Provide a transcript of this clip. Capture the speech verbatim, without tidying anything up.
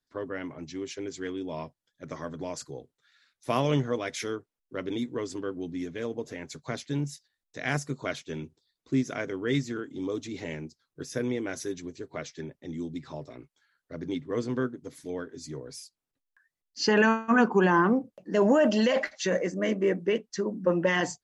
program on Jewish and Israeli law at the Harvard Law School. Following her lecture, Rabbanit Rosenberg will be available to answer questions. To ask a question, please either raise your emoji hand or send me a message with your question and you will be called on. Rabbanit Rosenberg, the floor is yours. Shalom lekulam. The word lecture is maybe a bit too bombastic.